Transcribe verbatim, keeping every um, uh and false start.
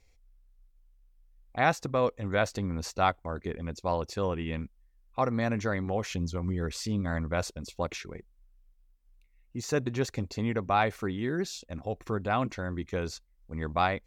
I asked about investing in the stock market and its volatility and how to manage our emotions when we are seeing our investments fluctuate. He said to just continue to buy for years and hope for a downturn, because when you're buy,